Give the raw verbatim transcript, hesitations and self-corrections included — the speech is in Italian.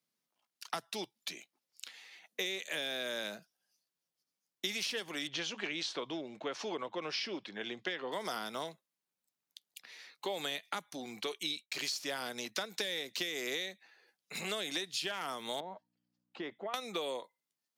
a tutti. E eh, i discepoli di Gesù Cristo dunque furono conosciuti nell'impero romano come appunto i cristiani, tant'è che noi leggiamo che quando